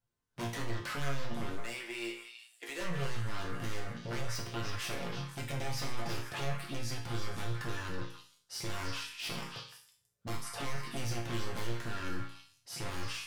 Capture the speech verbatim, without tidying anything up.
become a pro, or maybe if you don't really have a recipe to show, you can do something like talkeasypoo.com slash shop. That's talkeasypoo.com slash